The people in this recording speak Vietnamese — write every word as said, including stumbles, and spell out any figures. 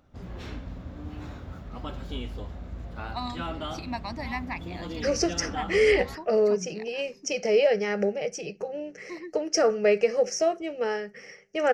Chị mà có thời gian rảnh thì ở trên giúp cho. Ừ, chị nghĩ chị thấy ở nhà bố mẹ chị cũng cũng trồng mấy cái hộp xốp nhưng mà nhưng mà